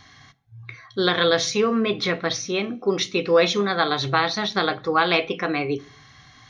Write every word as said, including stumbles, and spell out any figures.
La relació metge-pacient constitueix una de les bases de l'actual ètica mèdica.